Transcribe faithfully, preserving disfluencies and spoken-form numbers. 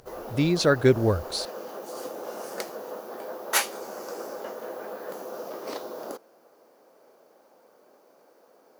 These are good works.